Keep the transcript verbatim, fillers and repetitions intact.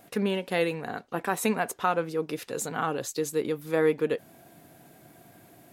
communicating that. Like, I think that's part of your gift as an artist, is that you're very good at